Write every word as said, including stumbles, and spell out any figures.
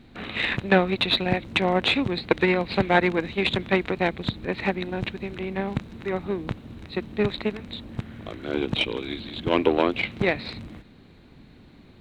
No, he just left. George, who was the Bill? Somebody with a Houston paper that was that's having lunch with him, do you know? Bill who? Is it Bill Stevens? I imagine so. He's, he's gone to lunch? Yes.